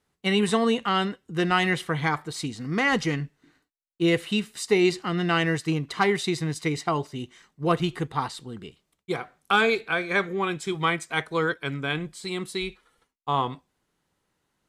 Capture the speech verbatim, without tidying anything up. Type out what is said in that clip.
and he was only on the Niners for half the season. Imagine if he stays on the Niners the entire season and stays healthy, what he could possibly be. Yeah, I, I have one and two. Mine's Eckler and then C M C. Um,